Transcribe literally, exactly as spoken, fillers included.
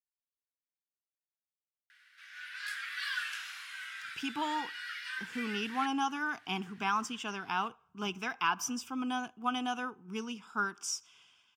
People who need one another and who balance each other out, like their absence from another, one another really hurts